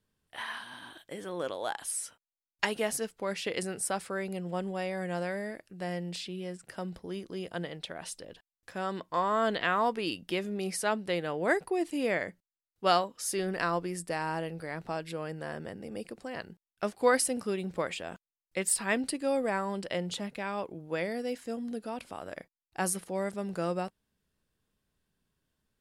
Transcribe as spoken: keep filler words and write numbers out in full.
uh, is a little less. I guess if Portia isn't suffering in one way or another, then she is completely uninterested. Come on, Albie, give me something to work with here. Well, soon Albie's dad and Grandpa join them and they make a plan. Of course, including Portia. It's time to go around and check out where they filmed The Godfather, as the four of them go about